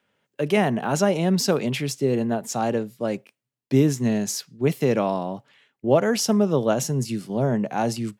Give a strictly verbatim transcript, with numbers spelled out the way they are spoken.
again, as I am so interested in that side of like business with it all, what are some of the lessons you've learned as you've